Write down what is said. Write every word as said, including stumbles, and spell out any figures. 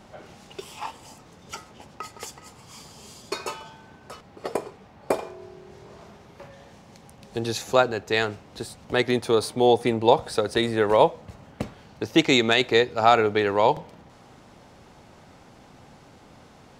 And just flatten it down. Just make it into a small thin block so it's easy to roll. The thicker you make it, the harder it'll be to roll.